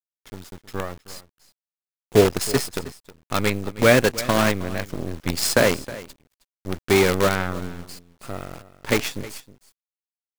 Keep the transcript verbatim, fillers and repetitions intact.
in terms of drugs for the system. I mean, where the time and effort will be saved would be around uh, patients